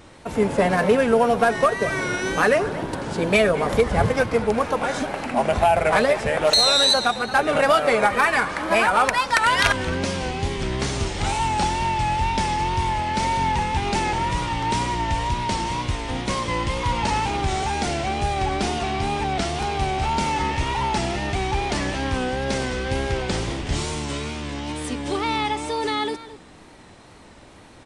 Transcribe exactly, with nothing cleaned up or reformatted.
Paciencia en arriba y luego nos da el corte, ¿vale? Sin miedo, paciencia, ha tenido el tiempo muerto para eso. Vamos a dejar rebotes, ¿vale? ¿Eh? Los solamente está faltando el rebote, la gana. Venga, vamos.